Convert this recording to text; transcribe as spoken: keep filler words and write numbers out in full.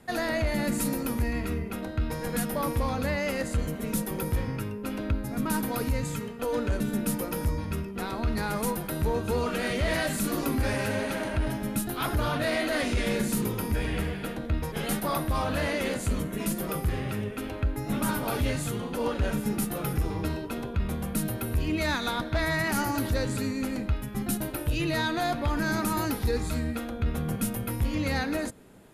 Il y a la paix en Jésus, il y a le bonheur en Jésus, il y a le